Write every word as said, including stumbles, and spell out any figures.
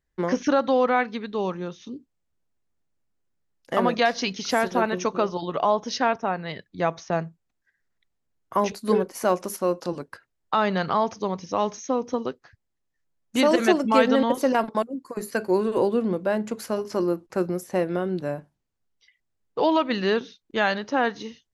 Tamam. Kısıra doğrar gibi doğruyorsun. Ama Evet. gerçi ikişer Kısırla tane çok az doğru. olur. Altışar tane yap sen. Altı Çünkü domates, altı salatalık. aynen altı domates, altı salatalık, bir demet Salatalık yerine maydanoz. mesela marul koysak olur, olur mu? Ben çok salatalık tadını sevmem de. Olabilir. Yani tercih.